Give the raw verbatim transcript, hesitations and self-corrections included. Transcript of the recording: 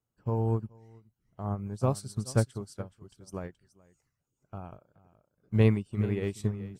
code. Um, there's also some sexual stuff, which was like uh, mainly humiliation